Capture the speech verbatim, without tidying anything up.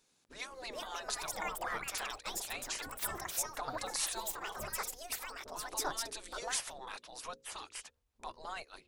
The only monster on Earth is ancient for gold and silver, while the lines of useful metals were touched, but lightly.